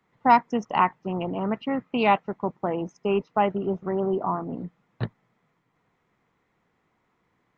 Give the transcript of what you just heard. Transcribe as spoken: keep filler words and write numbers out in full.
practiced acting in amateur theatrical plays staged by the Israeli Army.